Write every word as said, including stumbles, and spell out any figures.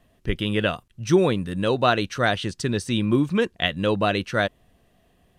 picking it up. Join the Nobody Trashes Tennessee movement at Nobody Trash.